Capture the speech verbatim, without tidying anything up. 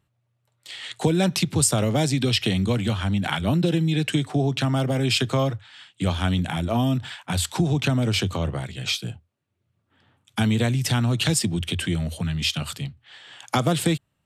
کلاً تیپ و سراوضعی داشت که انگار یا همین الان داره میره توی کوه و کمر برای شکار یا همین الان از کوه و کمر و شکار برگشته. امیرعلی تنها کسی بود که توی اون خونه میشناختیم. اول فکر